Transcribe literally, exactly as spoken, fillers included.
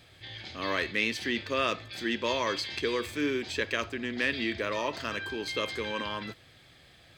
All right, Main Street Pub, three bars, killer food. Check out their new menu. Got all kind of cool stuff going on.